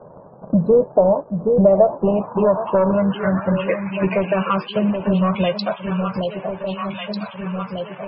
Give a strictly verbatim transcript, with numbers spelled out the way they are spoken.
They saw they never played the Australian Championship because the Australians did not like her.